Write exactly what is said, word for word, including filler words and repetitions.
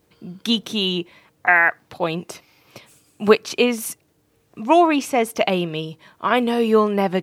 geeky uh, point, which is Rory says to Amy, I know you'll never